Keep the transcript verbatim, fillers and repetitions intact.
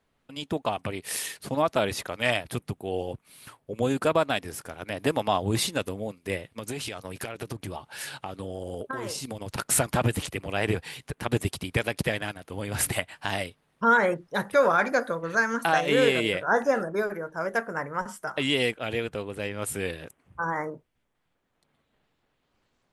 国とか、やっぱり、そのあたりしかね、ちょっとこう、思い浮かばないですからね。でもまあ、美味しいんだと思うんで、まあ、ぜひ、あの、行かれた時は、あの、美はい。味しいものをたくさん食べてきてもらえる、食べてきていただきたいな、なと思いますね。はい。はい。あ、今日はありがとうございました。あ、いいろいろちょっとえいえ。アジアの料理を食べたくなりました。いえ、ありがとうございます。はい。